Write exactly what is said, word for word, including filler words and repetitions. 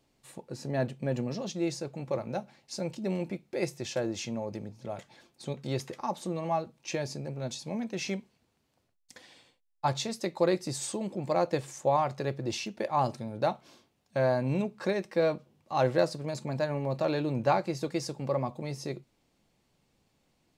să mergem în jos și de aici să cumpărăm, da? Să închidem un pic peste șaizeci și nouă de mii de dolari. Este absolut normal ce se întâmplă în aceste momente și aceste corecții sunt cumpărate foarte repede și pe altcoin-uri, da? Nu cred că ar vrea să primesc comentarii în următoarele luni. Dacă este ok să cumpărăm acum, este